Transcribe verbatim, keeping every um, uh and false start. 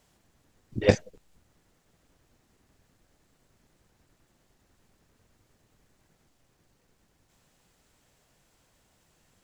Bien.